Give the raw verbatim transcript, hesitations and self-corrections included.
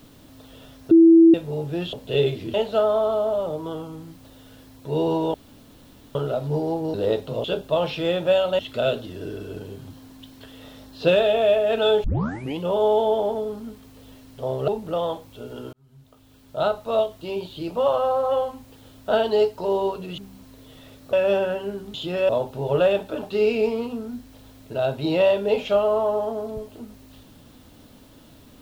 Vous vu chanter les hommes pour l'amour et pour se pencher vers l'escalier Dieu. C'est le cheminot dont l'eau blanche apporte ici-bas un écho du ciel. Pour les petits, la vie est méchante.